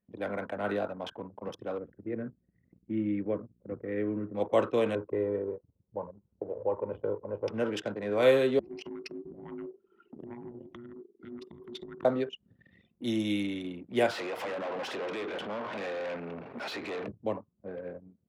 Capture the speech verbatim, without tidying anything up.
en la Gran Canaria, además con, con los tiradores que tienen. Y bueno, creo que un último cuarto en el que, bueno, puedo jugar con, este, con estos nervios que han tenido ellos, cambios, y, y han seguido fallando algunos tiros libres, ¿no? Eh, así que, bueno, eh,